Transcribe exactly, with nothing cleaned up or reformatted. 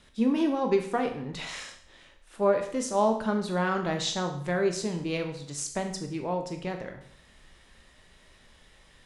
You may well be frightened, for if this all comes round, I shall very soon be able to dispense with you altogether.